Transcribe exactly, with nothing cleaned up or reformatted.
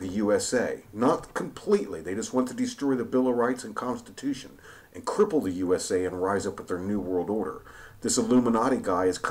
the U S A. Not completely. They just want to destroy the Bill of Rights and Constitution and cripple the U S A and rise up with their New World Order. This Illuminati guy is